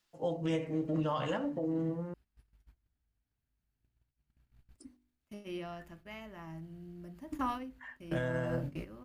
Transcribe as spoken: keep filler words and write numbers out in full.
Ồ, Việt cũng, cũng giỏi lắm cũng. Thì ờ, thật ra là mình thích thôi, thì ờ, Ờ, kiểu